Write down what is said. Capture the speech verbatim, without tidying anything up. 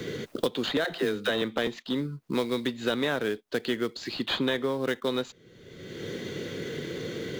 Otóż jakie, zdaniem pańskim, mogą być zamiary takiego psychicznego rekonesansu?